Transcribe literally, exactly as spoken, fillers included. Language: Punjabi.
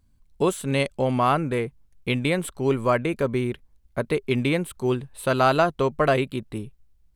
ਉਸ ਨੇ ਓਮਾਨ ਦੇ ਇੰਡੀਅਨ ਸਕੂਲ ਵਾਡੀ ਕਬੀਰ ਅਤੇ ਇੰਡੀਅਨ ਸਕੂਲ, ਸਲਾਲਾਹ ਤੋਂ ਪੜ੍ਹਾਈ ਕੀਤੀ।